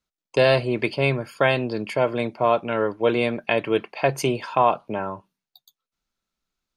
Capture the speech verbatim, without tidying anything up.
There he became a friend and travelling partner of William Edward Petty Hartnell.